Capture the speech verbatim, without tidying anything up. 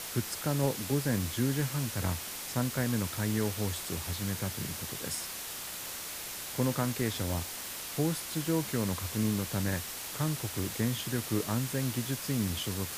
ふつかのごぜんじゅうじはんからさんかいめの海洋放出を始めたということです。この関係者は放出状況の確認のため韓国原子力安全技術院に所属